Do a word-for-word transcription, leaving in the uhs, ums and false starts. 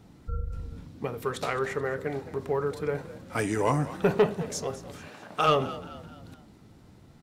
Am I the first Irish-American reporter today? Hi, you are. Excellent. Um,